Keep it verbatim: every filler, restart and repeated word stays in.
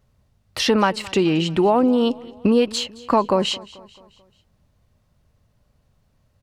trzymać w czyjejś dłoni, mieć kogoś